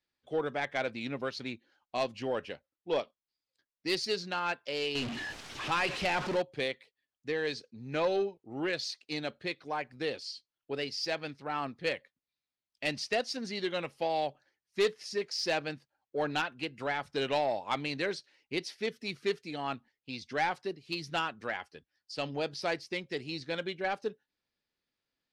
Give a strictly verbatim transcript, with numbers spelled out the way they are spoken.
quarterback out of the University of Georgia. Look, this is not a high capital pick. There is no risk in a pick like this with a seventh round pick. And Stetson's either going to fall fifth, sixth, seventh, or not get drafted at all. I mean, there's it's fifty-fifty on he's drafted, he's not drafted. Some websites think that he's going to be drafted.